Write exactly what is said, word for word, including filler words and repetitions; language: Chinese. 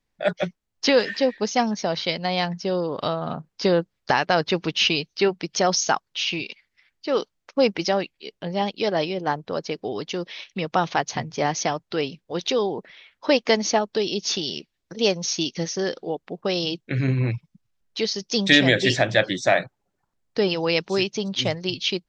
就就不像小学那样就呃就达到就不去，就比较少去，就会比较好像越来越懒惰，结果我就没有办法参加校队，我就会跟校队一起练习，可是我不会嗯哼哼，就是尽就是没有全力。去参加比赛。对，我也不会尽全力去